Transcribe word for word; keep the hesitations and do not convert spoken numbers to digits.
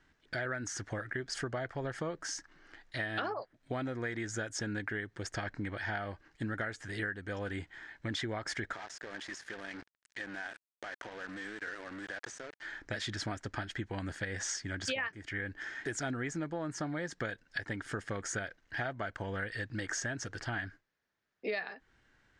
I run support groups for bipolar folks. And oh. one of the ladies that's in the group was talking about how, in regards to the irritability, when she walks through Costco and she's feeling in that bipolar mood or, or mood episode, that she just wants to punch people in the face, you know, just yeah. walking through. And it's unreasonable in some ways, but I think for folks that have bipolar, it makes sense at the time. Yeah.